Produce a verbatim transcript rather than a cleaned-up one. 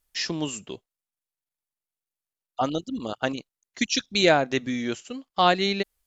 Şumuzdu. Anladın mı? Hani küçük bir yerde büyüyorsun. Haliyle